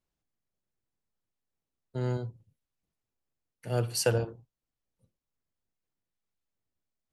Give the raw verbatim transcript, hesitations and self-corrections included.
مم. ألف سلامة.